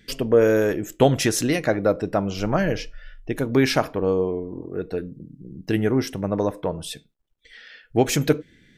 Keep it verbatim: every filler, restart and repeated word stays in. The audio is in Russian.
чтобы в том числе, когда ты там сжимаешь, ты как бы и шахту это, тренируешь, чтобы она была в тонусе. В общем-то,